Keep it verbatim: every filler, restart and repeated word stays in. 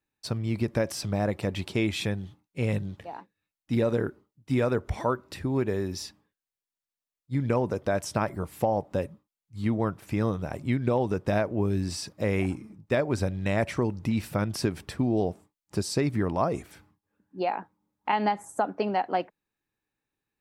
some you get that somatic education, and yeah. the other the other part to it is, you know that that's not your fault that you weren't feeling that. You know that that was a yeah. that was a natural defensive tool to save your life. Yeah, and that's something that like